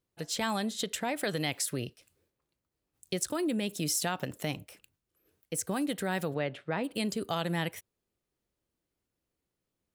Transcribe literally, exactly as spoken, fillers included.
a challenge to try for the next week. It's going to make you stop and think. It's going to drive a wedge right into automatic